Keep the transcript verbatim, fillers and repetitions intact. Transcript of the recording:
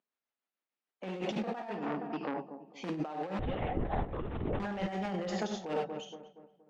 El equipo paralímpico zimbabuense ganó una medalla en estos Juegos.